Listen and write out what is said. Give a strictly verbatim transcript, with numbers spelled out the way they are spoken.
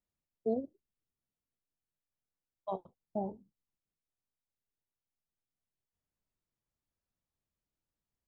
오, 어, 어.